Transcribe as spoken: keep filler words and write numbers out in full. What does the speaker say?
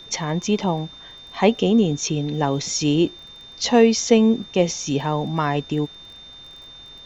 產之痛，喺幾年前樓市趨升嘅時候賣掉。